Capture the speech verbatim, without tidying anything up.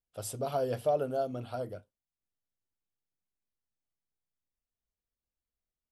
فالسباحة هي فعلا أأمن حاجة.